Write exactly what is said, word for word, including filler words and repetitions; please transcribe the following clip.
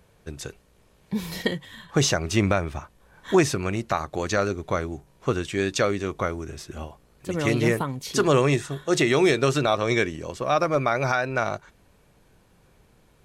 认真，会想尽办法。为什么你打国家这个怪物，或者觉得教育这个怪物的时候，你天天这么容易说，而且永远都是拿同一个理由说啊，他们蛮憨呐、啊。